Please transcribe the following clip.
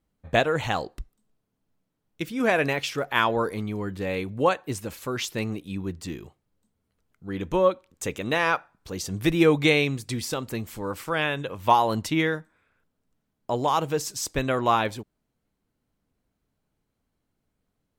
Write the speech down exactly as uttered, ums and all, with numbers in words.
BetterHelp. If you had an extra hour in your day, what is the first thing that you would do? Read a book, take a nap, play some video games, do something for a friend, volunteer. A lot of us spend our lives